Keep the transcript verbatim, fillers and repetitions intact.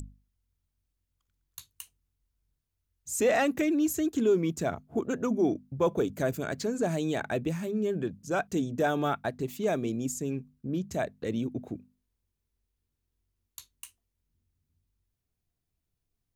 Sai an kai nisan kilomita huɗu ɗigo bakwai kafin a canza hanya a bi hanyar da za ta yi dama a tafiya mai nisan mita ɗari uku.